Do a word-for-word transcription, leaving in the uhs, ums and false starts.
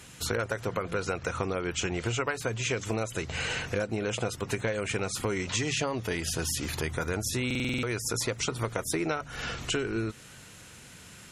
Ja tak to pan prezydent Techonowy czyni. Proszę państwa, dzisiaj o dwunastej radni Leszna spotykają się na swojej dziesiątej sesji w tej kadencji. To jest sesja przedwakacyjna, czy